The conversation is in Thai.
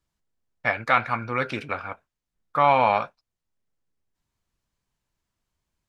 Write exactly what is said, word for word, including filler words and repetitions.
แผนการทำธุรกิจเหรอครับก็